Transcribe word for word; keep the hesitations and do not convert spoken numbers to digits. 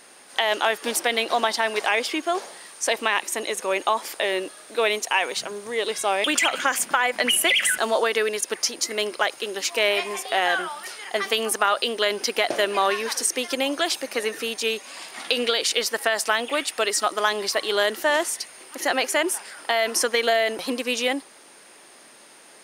Um, I've been spending all my time with Irish people, so if my accent is going off and going into Irish, I'm really sorry. We taught class five and six, and what we're doing is we're teaching them like English games um, and things about England to get them more used to speaking English, because in Fiji, English is the first language, but it's not the language that you learn first, if that makes sense. Um, so they learn Hindi Fijian,